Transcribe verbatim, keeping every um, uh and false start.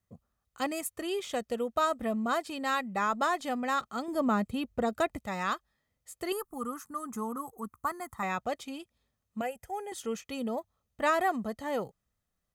અને સ્ત્રી શતરૂપા બ્રહ્માજીના ડાબા જમણા અંગમાંથી પ્રકટ થયાં સ્ત્રી પુરુષનું જોડું ઉત્પન્ન થયા પછી મૈથુન સૃષ્ટિનો પ્રારંભ થયો.